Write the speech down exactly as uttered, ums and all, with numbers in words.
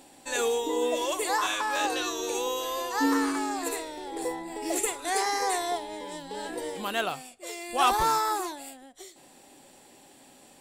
Manella, what happened?